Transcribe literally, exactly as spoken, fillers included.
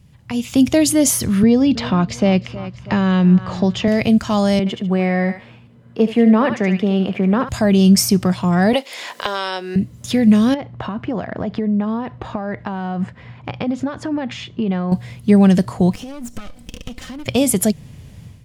I think there's this really toxic um, culture in college where if you're not drinking, if you're not partying super hard, um, you're not popular. Like you're not part of, and it's not so much, you know, you're one of the cool kids, but it kind of is. It's like